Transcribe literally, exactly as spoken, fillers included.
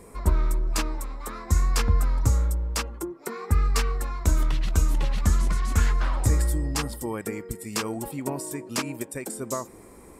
Takes two months for a day P T O. If you want sick leave, it takes about